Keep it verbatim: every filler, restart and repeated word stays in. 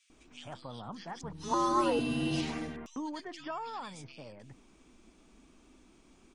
Heffalump, that was Who with a jar on his head.